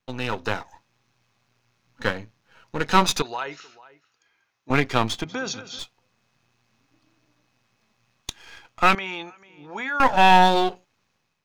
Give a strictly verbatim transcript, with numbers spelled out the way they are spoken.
nailed down. Okay? When it comes to life, when it comes to business. I mean, we're all